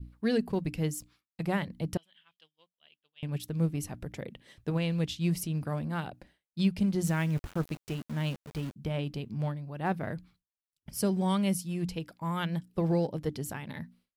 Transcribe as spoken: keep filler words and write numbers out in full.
really cool because, again, it doesn't have to look like the way in which the movies have portrayed, the way in which you've seen growing up. You can design your perfect date night, date day, date morning, whatever, so long as you take on the role of the designer.